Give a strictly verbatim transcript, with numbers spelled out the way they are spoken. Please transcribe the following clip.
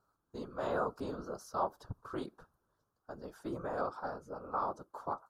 The male gives a soft creep, and the female has a loud quack.